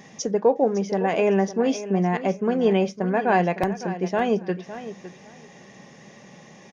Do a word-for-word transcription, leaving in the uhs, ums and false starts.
Asjade kogumisele eelnes mõistmine, et mõni neist on väga elegantselt disainitud